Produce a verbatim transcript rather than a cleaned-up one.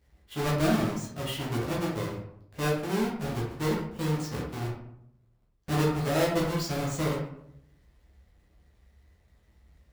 She announced as she did every day, carefully and with great painstaking. I would provide what her son said.